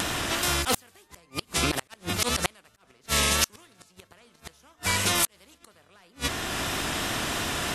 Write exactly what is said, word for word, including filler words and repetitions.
El servei tècnic, manegant tota mena de cables, sorolls i aparells de so, Federico Derlain...